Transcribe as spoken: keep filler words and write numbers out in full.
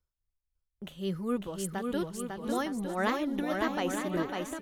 ঘেঁহুৰ বস্তাটোত মই মৰা এন্দুৰ এটা পাইছিলোঁ।